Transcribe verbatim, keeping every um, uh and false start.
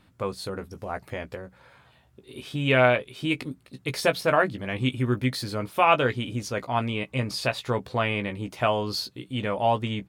both sort of the Black Panther. He uh, he accepts that argument, and he, he rebukes his own father. He he's like on the ancestral plane, and he tells, you know, all the